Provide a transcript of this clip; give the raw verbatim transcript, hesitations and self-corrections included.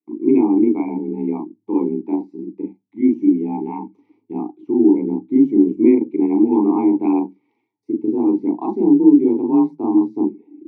Minä olen Mika Järvinen ja toimin tässä sitten kysyjänä ja suurena kysymysmerkkinä. Ja mulla on aina täällä sitten sellaisia asiantuntijoita vastaamassa